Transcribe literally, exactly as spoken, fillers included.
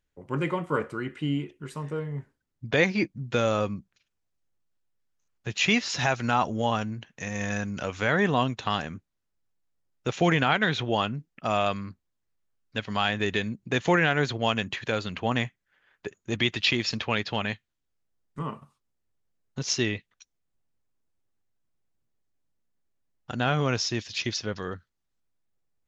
Were they going for a three-peat or something? They the the Chiefs have not won in a very long time. The 49ers won. Um, never mind, they didn't. The 49ers won in two thousand twenty. They, they beat the Chiefs in twenty twenty. Huh. Let's see. Uh, Now I want to see if the Chiefs have ever